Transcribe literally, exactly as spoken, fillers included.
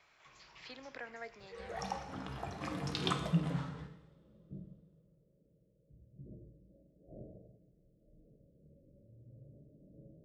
Фильмы про наводнения.